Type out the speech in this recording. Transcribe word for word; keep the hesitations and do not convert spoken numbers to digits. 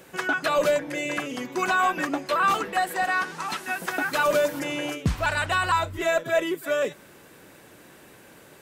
Yawe mi, kuna munu kwa undesera. Yawe mi, parada la vie périphérie.